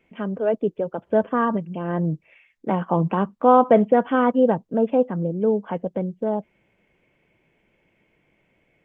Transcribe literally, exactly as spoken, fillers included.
ทำธุรกิจเกี่ยวกับเสื้อผ้าเหมือนกัน แต่ของตั๊กก็เป็นเสื้อผ้าที่แบบไม่ใช่สำเร็จรูปค่ะ จะเป็นเสื้อ